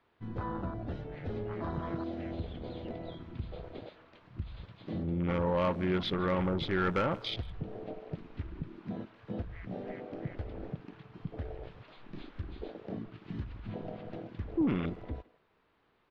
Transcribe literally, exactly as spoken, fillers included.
No obvious aromas hereabouts. Hmm.